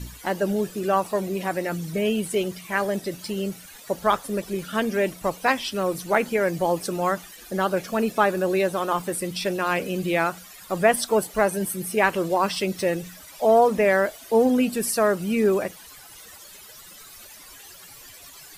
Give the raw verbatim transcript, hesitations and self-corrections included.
At the Murthy Law Firm, we have an amazing, talented team of approximately one hundred professionals right here in Baltimore, another twenty-five in the liaison office in Chennai, India, a West Coast presence in Seattle, Washington, all there only to serve you at